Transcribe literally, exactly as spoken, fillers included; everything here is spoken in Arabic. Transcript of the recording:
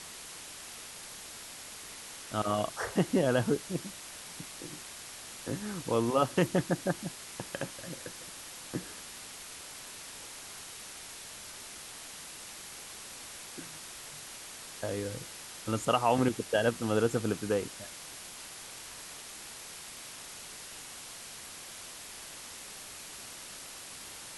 اه يا لهوي. والله. ايوه ايوه. انا الصراحه عمري كنت قلبت المدرسه في الابتدائي.